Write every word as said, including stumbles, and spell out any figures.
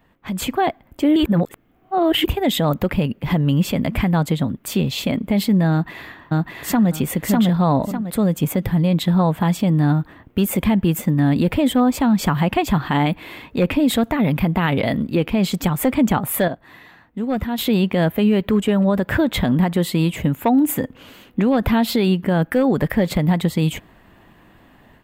很奇怪，就是哦十天的时候都可以很明显的看到这种界限，但是呢，呃，上了几次课之后，做了几次团练之后，发现呢，彼此看彼此呢，也可以说像小孩看小孩，也可以说大人看大人，也可以是角色看角色。如果它是一个飞跃杜鹃窝的课程，它就是一群疯子；如果它是一个歌舞的课程，它就是一群